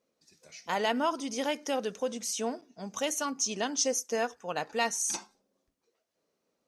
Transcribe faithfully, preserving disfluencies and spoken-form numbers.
À la mort du directeur de production, on pressentit Lanchester pour la place.